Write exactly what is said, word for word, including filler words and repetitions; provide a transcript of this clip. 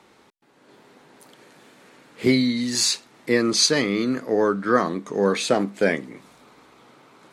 He's insane or drunk or something.